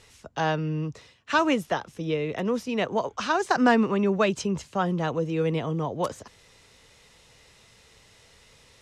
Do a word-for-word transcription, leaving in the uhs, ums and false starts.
Um, how is that for you? And also, you know, what? How is that moment when you're waiting to find out whether you're in it or not? What's